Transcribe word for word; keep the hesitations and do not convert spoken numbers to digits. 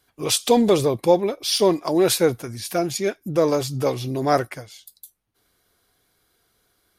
Les tombes del poble són a una certa distància de les dels nomarques.